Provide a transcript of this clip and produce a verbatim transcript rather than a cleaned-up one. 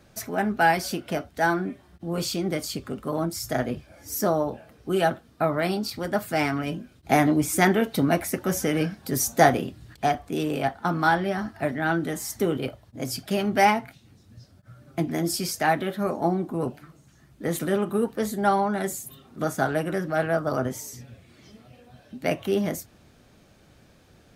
Went by, she kept on wishing that she could go and study. So we are arranged with the family, and we sent her to Mexico City to study at the Amalia Hernandez studio. Then she came back, and then she started her own group. This little group is known as Los Alegres Bailadores. Becky has